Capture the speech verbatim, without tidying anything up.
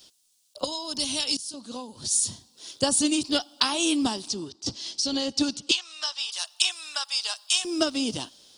Oh, der Herr ist so groß, dass er nicht nur einmal tut, sondern er tut immer wieder, immer wieder, immer wieder.